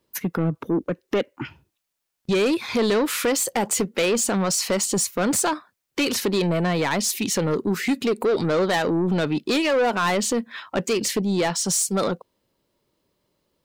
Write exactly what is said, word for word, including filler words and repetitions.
skal gøre brug af den. Yay, HelloFresh er tilbage som vores faste sponsor. Dels fordi Nanna og jeg spiser noget uhyggeligt god mad hver uge, når vi ikke er ude at rejse, og dels fordi jeg er så smadret